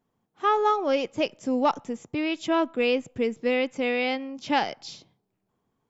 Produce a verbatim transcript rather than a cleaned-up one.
how long will it take to walk to Spiritual Grace Presbyterian Church